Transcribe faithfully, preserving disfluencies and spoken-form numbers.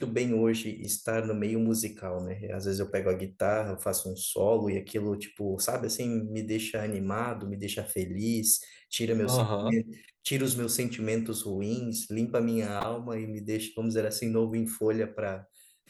bem hoje estar no meio musical, né? Às vezes eu pego a guitarra, eu faço um solo e aquilo, tipo, sabe assim, me deixa animado, me deixa feliz, tira meus Aham. sentimentos, tira os meus sentimentos ruins, limpa a minha alma e me deixa, vamos dizer assim, novo em folha para